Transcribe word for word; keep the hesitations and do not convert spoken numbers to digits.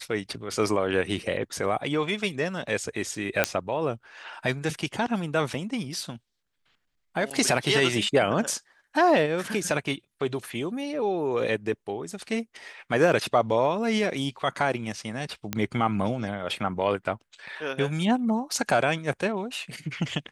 Foi tipo essas lojas ReHap, sei lá. E eu vi vendendo essa, esse, essa bola. Aí eu ainda fiquei, caramba, ainda vendem isso? Aí eu Como um fiquei, será que já brinquedo, assim? existia antes? É, eu fiquei, será que foi do filme ou é depois? Eu fiquei. Mas era tipo a bola e, a- e com a carinha assim, né? Tipo, meio que uma mão, né? Eu acho que na bola e tal. Eu, Aham. minha nossa, cara, ainda até hoje.